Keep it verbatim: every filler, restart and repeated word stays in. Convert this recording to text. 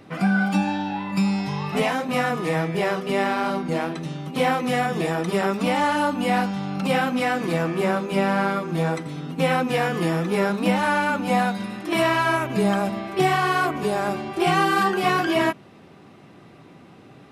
Meow meow meow meow meow meow. Meow meow meow meow meow meow. Meow meow meow meow meow meow. Meow meow meow meow meow meow. Meow meow meow meow meow meow meow.